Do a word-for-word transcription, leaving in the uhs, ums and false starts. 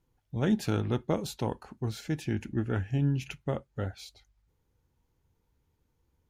Later the buttstock was fitted with a hinged buttrest.